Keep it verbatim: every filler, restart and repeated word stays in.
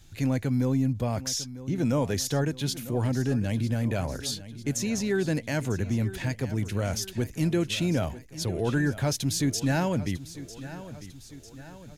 Looking like a million bucks, even though they start at just four hundred ninety-nine dollars. It's easier than ever to be impeccably dressed with Indochino. So order your custom suits now and be...